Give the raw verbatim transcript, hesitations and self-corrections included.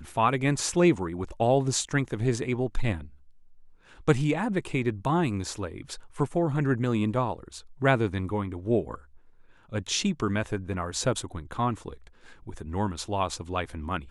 and fought against slavery with all the strength of his able pen. But he advocated buying the slaves for four hundred million dollars rather than going to war, a cheaper method than our subsequent conflict, with enormous loss of life and money.